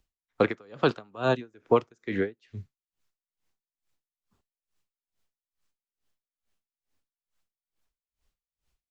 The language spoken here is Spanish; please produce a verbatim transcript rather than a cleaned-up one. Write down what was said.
Porque todavía faltan varios deportes que yo he hecho.